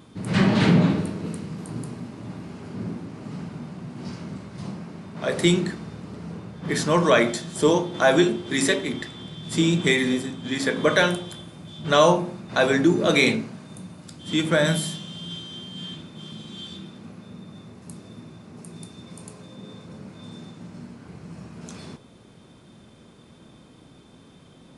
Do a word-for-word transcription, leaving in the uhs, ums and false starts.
I think it's not right, so I will reset it. See, here is the reset button. Now I will do again. See friends,